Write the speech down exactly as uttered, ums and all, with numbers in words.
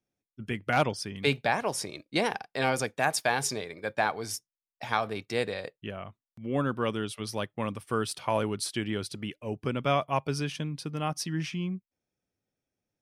The big battle scene. Big battle scene. Yeah. And I was like, that's fascinating that that was how they did it. Yeah. Warner Brothers was like one of the first Hollywood studios to be open about opposition to the Nazi regime.